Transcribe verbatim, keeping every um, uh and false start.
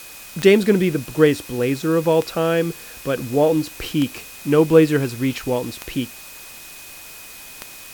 Dame's going to be the greatest Blazer of all time, but Walton's peak, no Blazer has reached Walton's peak